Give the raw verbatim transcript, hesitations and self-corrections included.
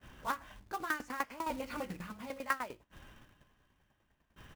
ว่าก็มาช้าแค่นี้ทำไมถึงทำให้ไม่ได้